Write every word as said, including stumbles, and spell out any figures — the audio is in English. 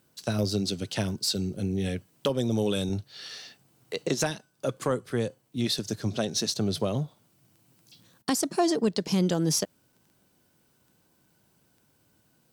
thousands of accounts and, and you know, dobbing them all in. Is that appropriate use of the complaint system as well? I suppose it would depend on the